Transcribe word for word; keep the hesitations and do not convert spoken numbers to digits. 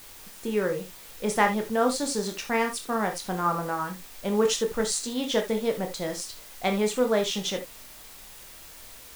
theory is that hypnosis is a transference phenomenon in which the prestige of the hypnotist and his relationship